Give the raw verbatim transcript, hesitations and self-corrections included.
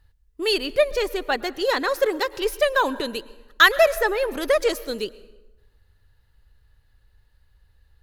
మీ return చేసే పద్ధతి అనవసరంగా క్లిష్టంగా ఉంటుంది, అందరి సమయం వృధా చేస్తుంది.